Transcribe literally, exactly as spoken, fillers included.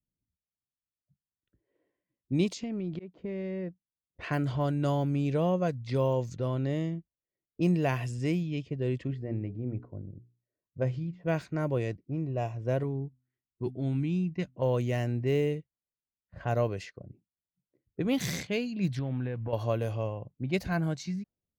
نیچه میگه که تنها نامیرا و جاودانه این لحظه‌ایه که داری توش زندگی میکنی و هیچ وقت نباید این لحظه رو به امید آینده خرابش کنی. ببین خیلی جمله باحاله ها. میگه تنها چیزی